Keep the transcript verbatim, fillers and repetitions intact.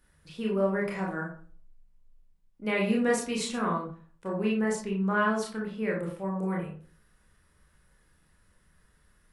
He will recover. Now you must be strong, for we must be miles from here before morning."